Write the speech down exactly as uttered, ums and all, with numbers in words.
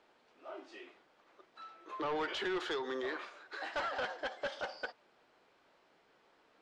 ninety. No, we're two filming you.